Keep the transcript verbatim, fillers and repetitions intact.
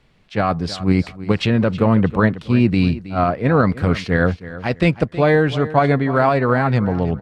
job this week, which ended up going to Brent Key, the uh, interim coach there. I think the players are probably going to be rallied around him a little bit.